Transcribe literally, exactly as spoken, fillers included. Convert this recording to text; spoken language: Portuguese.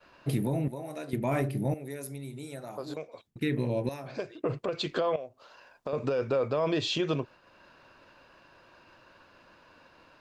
que vão, vão andar de bike, vão ver as menininhas na rua, Fazer que blá blá blá. um, praticar um, dar, dar dar uma mexida no